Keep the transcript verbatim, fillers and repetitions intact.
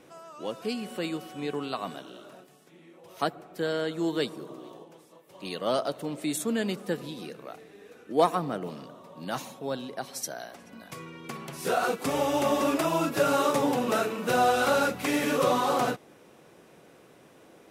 وكيف يثمر العمل حتى يغيروا. قراءة في سنن التغيير وعمل نحو الإحسان. سأكون دوما ذاكرا